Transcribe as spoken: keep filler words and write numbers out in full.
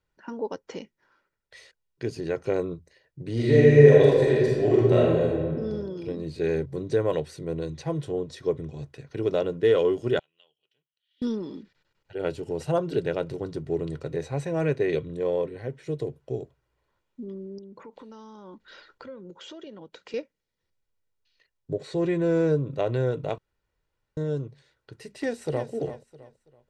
한 것 같아. 그래서 약간 미래에 어떻게 될지 모른다는 그런 음, 이제 문제만 없으면은 참 좋은 직업인 것 같아. 그리고 나는 내 얼굴이 안 음, 그래가지고 사람들이 내가 누군지 모르니까 내 사생활에 대해 염려를 할 필요도 없고. 음, 그렇구나. 그럼 목소리는 어떻게? 목소리는 나는 나는 그 티티에스라고 티티에스라고?